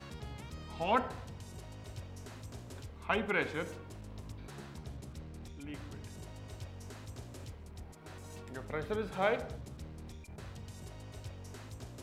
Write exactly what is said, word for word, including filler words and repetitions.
hot, high pressure, liquid. Your pressure is high,